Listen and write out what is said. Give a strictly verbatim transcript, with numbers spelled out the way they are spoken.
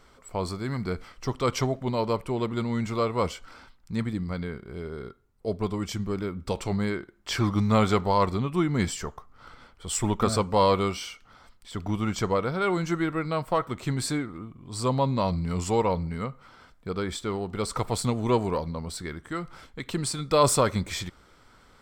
fazla demeyeyim de çok daha çabuk buna adapte olabilen oyuncular var. Ne bileyim hani e, Obradovic'in böyle Datome çılgınlarca bağırdığını duymayız çok. İşte Sulukas'a evet. bağırır, işte Guduric'e bağırır. Her oyuncu birbirinden farklı. Kimisi zamanla anlıyor, zor anlıyor. Ya da işte o biraz kafasına vura vura anlaması gerekiyor. E, kimisinin daha sakin kişilik.